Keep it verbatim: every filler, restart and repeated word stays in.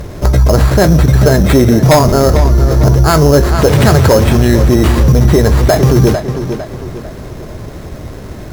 I'm a seventy percent G D partner, and analysts at Canaccord Genuity maintain a speculative